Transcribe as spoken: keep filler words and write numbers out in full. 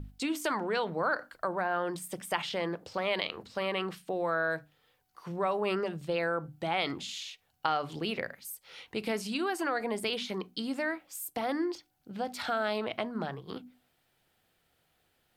do some real work around succession planning, planning for growing their bench of leaders. Because you as an organization either spend the time and money